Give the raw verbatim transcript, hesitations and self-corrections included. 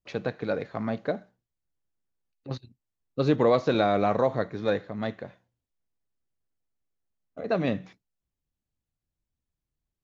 horchata que la de Jamaica. No sé, no sé si probaste la, la roja, que es la de Jamaica. A mí también.